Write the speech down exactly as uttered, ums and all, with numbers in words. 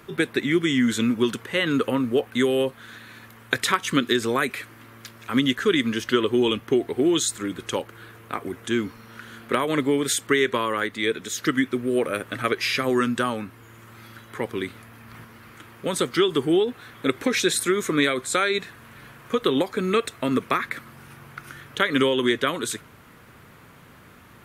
The bit that you'll be using will depend on what your attachment is like. I mean, you could even just drill a hole and poke a hose through the top. That would do. But I want to go with a spray bar idea to distribute the water and have it showering down properly. Once I've drilled the hole, I'm going to push this through from the outside, put the locking nut on the back, tighten it all the way down to